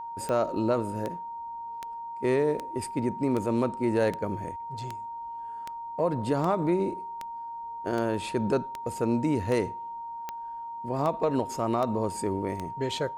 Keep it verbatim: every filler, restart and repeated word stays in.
ऐसा लफ्ज़ है कि इसकी जितनी मज़म्मत की जाए कम है जी। और जहाँ भी शिद्दत पसंदी है वहाँ पर नुकसानात बहुत से हुए हैं। बेशक